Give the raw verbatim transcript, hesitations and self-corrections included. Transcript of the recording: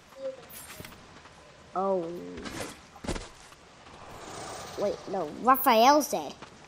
Oh. Wait, no. Raphael's there.